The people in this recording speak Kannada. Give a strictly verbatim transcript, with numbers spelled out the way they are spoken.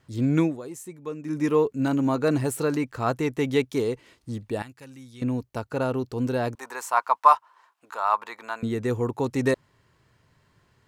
ಇನ್ನೂ ವಯಸ್ಸಿಗ್ ಬಂದಿಲ್ದಿರೋ ನನ್ ಮಗನ್ ಹೆಸ್ರಲ್ಲಿ ಖಾತೆ ತೆಗ್ಯಕ್ಕೆ ಈ ಬ್ಯಾಂಕಲ್ಲಿ ಏನೂ ತಕರಾರು, ತೊಂದ್ರೆ ಆಗ್ದಿದ್ರೆ ಸಾಕಪ್ಪ! ಗಾಬ್ರಿಗ್ ನನ್ ಎದೆ ಹೊಡ್ಕೋತಿದೆ.